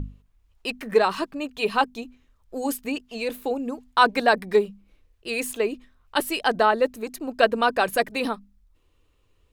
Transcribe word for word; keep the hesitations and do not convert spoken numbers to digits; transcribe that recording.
ਇੱਕ ਗ੍ਰਾਹਕ ਨੇ ਕਿਹਾ ਕੀ ਉਸ ਦੇ ਈਅਰਫੋਨ ਨੂੰ ਅੱਗ ਲੱਗ ਗਈ। ਇਸ ਲਈ ਅਸੀਂ ਅਦਾਲਤ ਵਿੱਚ ਮੁਕੱਦਮਾ ਕਰ ਸਕਦੇ ਹਾਂ।